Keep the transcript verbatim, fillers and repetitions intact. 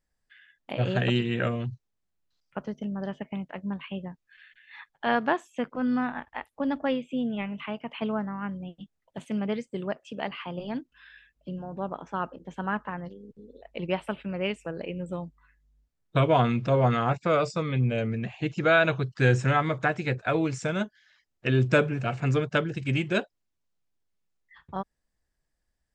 ده هي فترة حقيقي اه. فترة المدرسة كانت أجمل حاجة. آه، بس كنا كنا كويسين يعني، الحياة كانت حلوة نوعا ما. بس المدارس دلوقتي بقى حاليا الموضوع بقى صعب. انت سمعت عن ال- اللي بيحصل في المدارس ولا ايه النظام؟ طبعا طبعا أنا عارفة أصلا من من ناحيتي بقى، أنا كنت الثانوية العامة بتاعتي كانت أول سنة التابلت، عارفة نظام التابلت الجديد ده؟ اه،